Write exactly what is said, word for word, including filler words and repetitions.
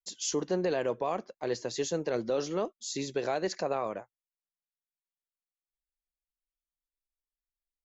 surten de l'aeroport a l'estació central d'Oslo sis vegades cada hora.